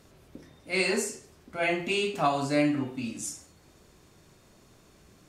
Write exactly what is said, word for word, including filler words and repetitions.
is twenty thousand rupees.